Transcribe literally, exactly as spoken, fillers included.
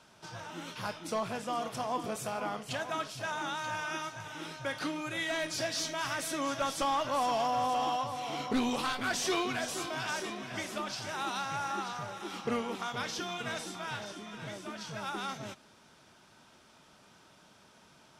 حتی هزار تا پسرم که داشتم به کوری چشم حسودات آقا رو همشون اسم علی میذاشتم، رو همشون اسم علی میذاشتم.